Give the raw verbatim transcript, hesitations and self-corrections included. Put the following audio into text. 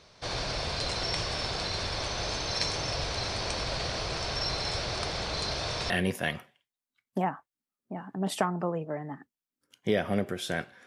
Anything. Yeah. Yeah. I'm a strong believer in that. Yeah, one hundred percent.